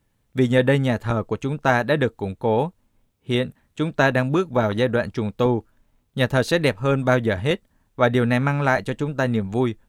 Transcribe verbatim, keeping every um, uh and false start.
Vì nhờ đây nhà thờ của chúng ta đã được củng cố. Hiện, chúng ta đang bước vào giai đoạn trùng tu. Nhà thờ sẽ đẹp hơn bao giờ hết, và điều này mang lại cho chúng ta niềm vui